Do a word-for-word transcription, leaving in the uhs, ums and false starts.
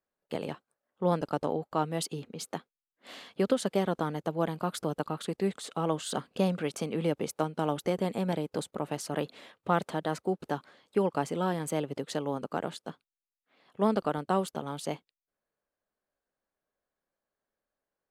Luontokato uhkaa myös ihmistä. Jutussa kerrotaan, että vuoden kaksituhattakaksikymmentäyksi alussa Cambridgein yliopiston taloustieteen emeritusprofessori Partha Dasgupta julkaisi laajan selvityksen luontokadosta. Luontokadon taustalla on se,